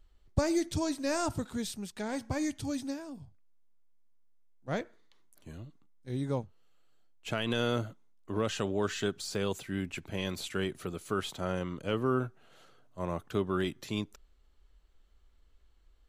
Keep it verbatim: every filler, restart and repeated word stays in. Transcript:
Buy your toys now for Christmas, guys. Buy your toys now. Right? Yeah. There you go. China, Russia warships sail through Japan Strait for the first time ever on October eighteenth.